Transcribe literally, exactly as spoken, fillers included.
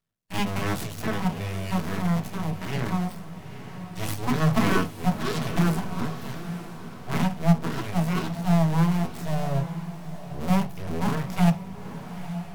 And now she's trying to get out of her little parents. Just a little bit. Your body doesn't work. Right? Your body is actually wanting to make it work.